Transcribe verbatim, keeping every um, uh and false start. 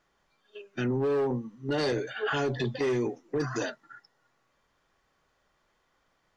and will know how to deal with them.